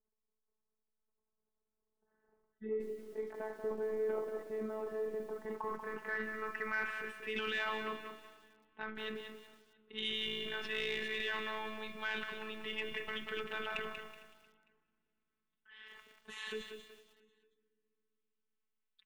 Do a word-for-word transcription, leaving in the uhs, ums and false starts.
Sí, exacto, pero no sé, porque el corte del cabello es lo que más estimule a uno también. Y no sé, sería uno muy mal como un indigente con el pelo tan largo.